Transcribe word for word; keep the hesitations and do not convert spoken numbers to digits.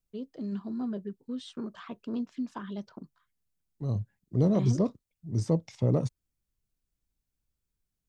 حسيت ان هم ما بيبقوش متحكمين في انفعالاتهم. اه، لا لا، فاهم؟ بالظبط بالظبط، فلا.